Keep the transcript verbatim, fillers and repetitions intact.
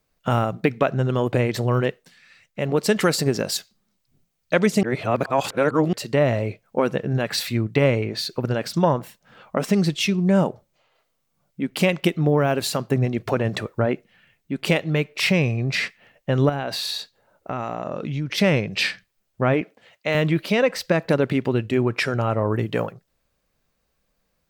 uh, big button in the middle of the page, learn it. And what's interesting is this. Everything today or the next few days, over the next month, are things that you know. You can't get more out of something than you put into it, right? You can't make change unless uh, you change, right? And you can't expect other people to do what you're not already doing.